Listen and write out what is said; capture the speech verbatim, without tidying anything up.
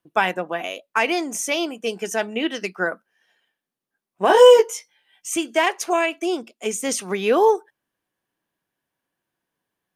by the way. I didn't say anything because I'm new to the group. What? See, that's why I think, is this real?